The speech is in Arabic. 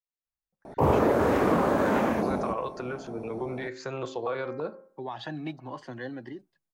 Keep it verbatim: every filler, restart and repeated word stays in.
سيطر على اوضه اللبس بالنجوم دي في سن صغير ده؟ هو عشان نجم اصلا ريال مدريد.